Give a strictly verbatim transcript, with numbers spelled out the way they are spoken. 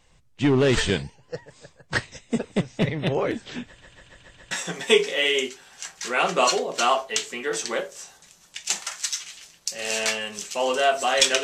Julation. Same voice. Make a round bubble about a finger's width, and follow that by another